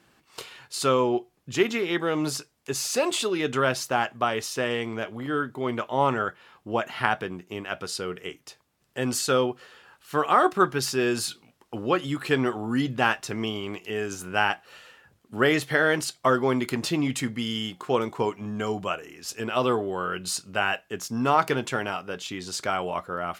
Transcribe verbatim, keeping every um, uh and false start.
So J J Abrams essentially addressed that by saying that we're going to honor what happened in episode eight. And so for our purposes, what you can read that to mean is that Rey's parents are going to continue to be quote-unquote nobodies. In other words, that it's not going to turn out that she's a Skywalker